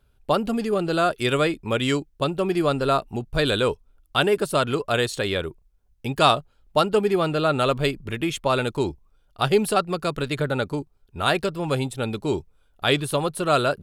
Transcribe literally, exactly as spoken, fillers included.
పంతొమ్మిది వందల ఇరవై మరియు పంతొమ్మిది వందల ముప్పైలలో అనేకసార్లు అరెస్ట్ అయ్యారు, ఇంకా పంతొమ్మిది వందల నలభై బ్రిటిష్ పాలనకు అహింసాత్మక ప్రతిఘటనకు నాయకత్వం వహించినందుకు ఐదు సంవత్సరాల